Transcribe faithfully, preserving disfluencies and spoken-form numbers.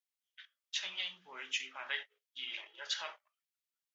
菁英會主辦的二零一七